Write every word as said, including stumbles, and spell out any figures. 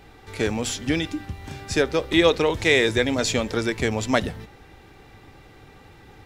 que vemos Unity, ¿cierto? Y otro que es de animación tres D que vemos Maya.